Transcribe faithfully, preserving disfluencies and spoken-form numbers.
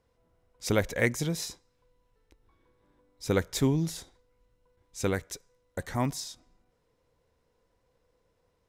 Select Exodus, select Tools, select Accounts,